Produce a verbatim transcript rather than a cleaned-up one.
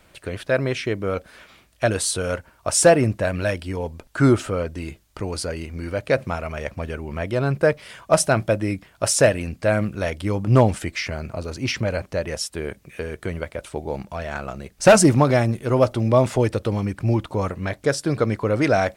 könyvterméséből először a szerintem legjobb külföldi prózai műveket, már amelyek magyarul megjelentek, aztán pedig a szerintem legjobb non-fiction, azaz ismeretterjesztő könyveket fogom ajánlani. Száz év magány rovatunkban folytatom, amit múltkor megkezdtünk, amikor a világ